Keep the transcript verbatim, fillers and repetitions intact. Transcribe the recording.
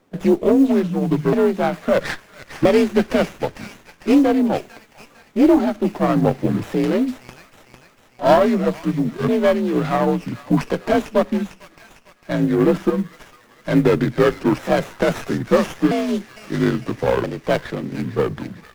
But you always know the batteries are first. That is the test button, in the remote. You don't have to climb up on the ceilings. All you have to do anywhere in your house, you push the test buttons, and you listen, and the detector says testing, testing. It is the fire detection in bedroom.